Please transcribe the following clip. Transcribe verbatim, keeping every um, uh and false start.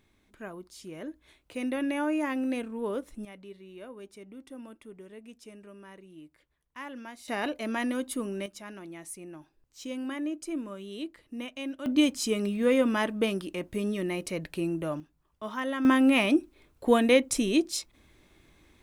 prauchiel kendo ne oyang' ne ruoth nyadiriyo weche duto motudore gi chenro mar yik. Earl Marshal ema ne ochung' ne chano nyasino. Chieng' manitimo yik ne en odiechieng' yueyo mar bengi e piny United Kingdom. Ohala mang'eny, kuonde tich